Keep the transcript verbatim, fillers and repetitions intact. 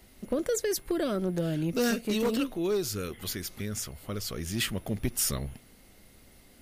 Quantas vezes por ano, Dani? É, e tem... outra coisa, vocês pensam, olha só, existe uma competição.